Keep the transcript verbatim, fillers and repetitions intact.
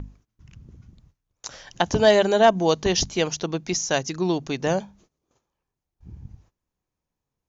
А ты, наверное, работаешь тем, чтобы писать, глупый, да?